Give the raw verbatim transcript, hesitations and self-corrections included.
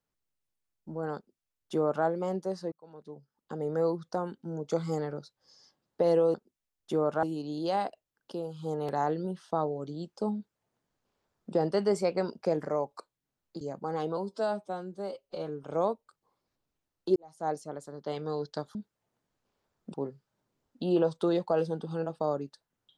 Bueno, yo realmente soy como tú. A mí me gustan muchos géneros, pero yo ra- diría que en general mi favorito, yo antes decía que, que el rock. Y ya, bueno, a mí me gusta bastante el rock y la salsa. La salsa también me gusta full. Y los tuyos, ¿cuáles son tus géneros favoritos?